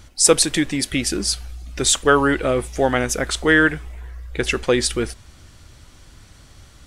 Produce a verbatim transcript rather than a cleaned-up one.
Substitute these pieces. The square root of four minus x squared gets replaced with